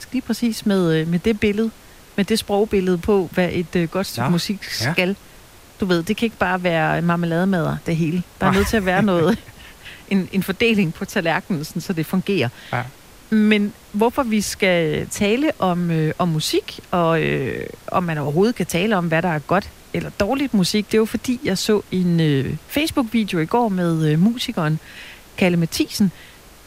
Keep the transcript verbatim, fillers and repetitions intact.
lige præcis med, med det billede, med det sprogbillede på, hvad et uh, godt stykke ja. musik skal. Ja. Du ved, det kan ikke bare være marmelademader, det hele. Der er nødt til at være noget, en, en fordeling på tallerkenen, sådan, så det fungerer. Ja. Men hvorfor vi skal tale om, øh, om musik, og øh, om man overhovedet kan tale om, hvad der er godt eller dårligt musik, det er jo fordi, jeg så en øh, Facebook-video i går med øh, musikeren Kalle Mathisen,